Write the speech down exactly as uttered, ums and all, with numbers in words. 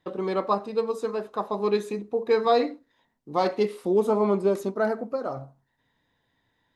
a primeira partida, você vai ficar favorecido porque vai, vai ter força, vamos dizer assim, para recuperar.